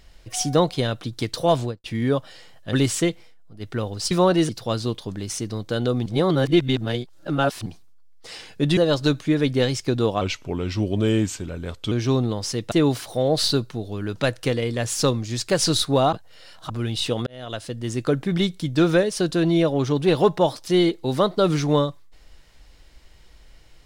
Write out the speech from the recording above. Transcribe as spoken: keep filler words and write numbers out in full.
Accident qui a impliqué trois voitures, un blessé, on déplore aussi des trois autres blessés dont un homme né en un début mafmi. Du averse de pluie avec des risques d'orage. Pour la journée, c'est l'alerte jaune lancée par Météo France pour le Pas-de-Calais et la Somme jusqu'à ce soir. À Boulogne-sur-Mer, la fête des écoles publiques qui devait se tenir aujourd'hui est reportée au vingt-neuf juin.